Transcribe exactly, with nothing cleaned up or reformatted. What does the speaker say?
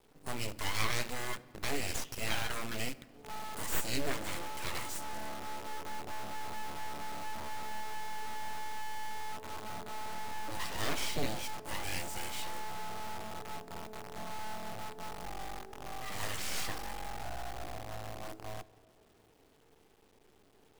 amit a levegő be és kiáramlik a szíveden keresztül. Most lassítsd a légzésed. Lassan.